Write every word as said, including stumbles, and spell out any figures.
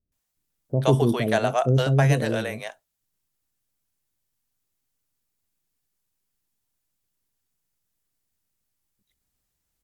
ก็ก็คุยคุยคุยกันแล้วก็กันแล้วก็เออเออไปกันเถไปกันเถอะอะอะไรอย่างเงี้ยอะไรอย่างเงี้ย